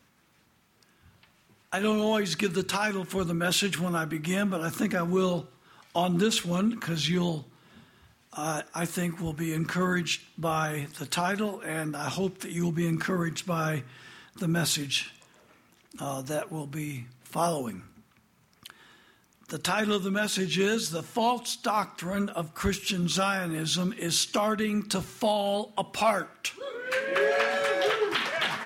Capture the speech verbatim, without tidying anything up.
I don't always give the title for the message when I begin, but I think I will on this one because you'll, uh, I think, will be encouraged by the title, and I hope that you'll be encouraged by the message uh, that will be following. The title of the message is "The False Doctrine of Christian Zionism is Starting to Fall Apart."